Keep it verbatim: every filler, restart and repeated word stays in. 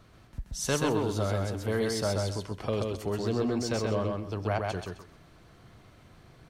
Several designs of various sizes were proposed before Zimmermann settled on the Raptor.